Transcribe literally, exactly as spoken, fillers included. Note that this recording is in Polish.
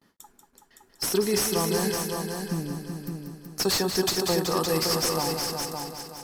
Z drugiej strony, hmm, co się tyczy twojego odejścia stąd,